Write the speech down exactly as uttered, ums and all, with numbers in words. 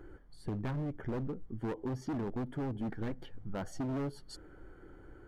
Ce dernier club voit aussi le retour du Grec Vassilios Stoichkos.